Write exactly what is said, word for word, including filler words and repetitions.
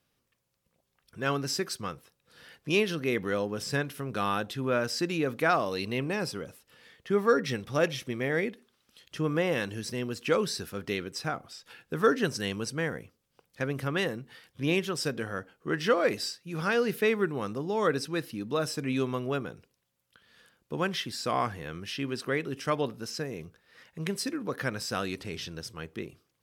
Now in the sixth month, the angel Gabriel was sent from God to a city of Galilee named Nazareth, to a virgin pledged to be married to a man whose name was Joseph of David's house. The virgin's name was Mary. Having come in, the angel said to her, "Rejoice, you highly favored one, the Lord is with you, blessed are you among women." But when she saw him, she was greatly troubled at the saying, and considered what kind of salutation this might be.